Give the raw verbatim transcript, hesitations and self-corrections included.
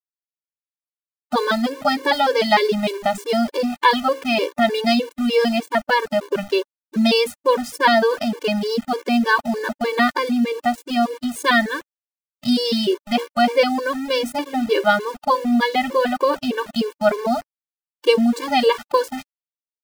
tomando en cuenta lo de la alimentación, es algo que también ha influido en esta parte, porque me he esforzado en que mi hijo tenga una buena alimentación y sana, y después de unos meses lo llevamos con un alergólogo y nos informó que muchas de las cosas